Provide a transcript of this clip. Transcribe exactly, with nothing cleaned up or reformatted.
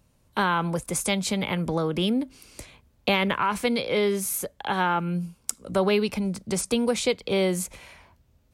um, with distension and bloating, and often is um, the way we can distinguish it is